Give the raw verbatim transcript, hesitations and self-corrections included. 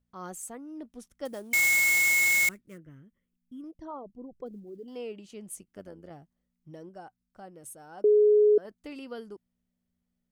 ಆ ಸಣ್ ಪುಸ್ತಕದ್ ಅಂಗ್ಡಿ ಮಾರ್ಟ್‌ನ್ಯಾಗ ಇಂಥಾ ಅಪರೂಪದ್ ಮೊದಲ್ನೇ ಎಡಿಷನ್ ಸಿಕ್ಕದಂದ್ರ ನಂಗ ಕನಸ ತಿಳಿವಲ್ದು.